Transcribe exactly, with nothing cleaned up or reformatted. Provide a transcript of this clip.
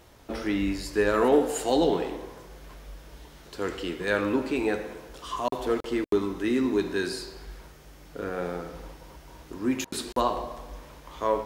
countries, they are all following Turkey. They are looking at how Turkey will deal with this uh, richest club, how